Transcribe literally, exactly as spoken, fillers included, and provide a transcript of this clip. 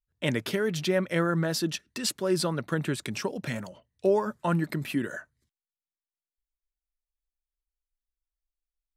and a carriage jam error message displays on the printer's control panel or on your computer.